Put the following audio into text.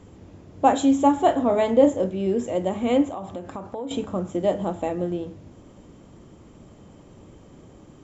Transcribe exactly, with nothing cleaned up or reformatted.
but she suffered horrendous abuse at the hands of the couple she considered her family